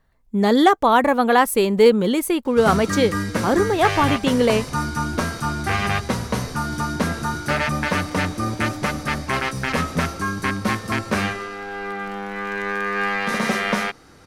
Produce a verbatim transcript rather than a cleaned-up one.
நல்லா பாடறவங்களா சேர்ந்து மெல்லிசை குழு அமைச்சு அருமையா பாடிட்டீங்களே.